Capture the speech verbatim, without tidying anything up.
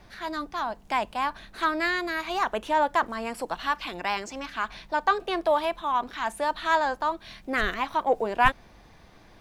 ค่ะน้องเก่าไก่แก้วคราวหน้านะถ้าอยากไปเที่ยวแล้วกลับมายังสุขภาพแข็งแรงใช่ไหมคะเราต้องเตรียมตัวให้พร้อมค่ะเสื้อผ้าเราต้องหนาให้ความอบอุ่นร่าง